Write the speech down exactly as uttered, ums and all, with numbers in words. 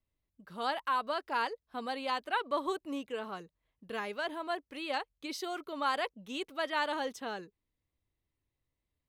घर आबय काल हमर यात्रा बहुत नीक रहल। ड्राइवर हमर प्रिय किशोर कुमारक गीत बजा रहल छल।